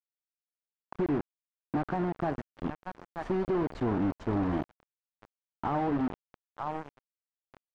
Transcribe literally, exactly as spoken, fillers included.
来る、中野風水道町に丁目、青い、青い。